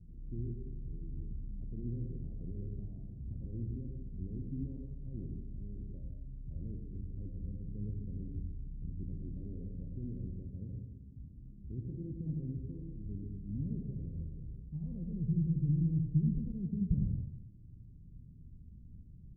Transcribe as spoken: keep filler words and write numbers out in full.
que ha tenido que mantener esta, esta provincia en los últimos años. Para mí, lo más importante fue lógicamente los últimos treinta años de la creación de la Universidad de Jaén. Pero este proyecto es un proyecto de mucha relevancia. Ahora, como siempre, tenemos tiempo para el tiempo.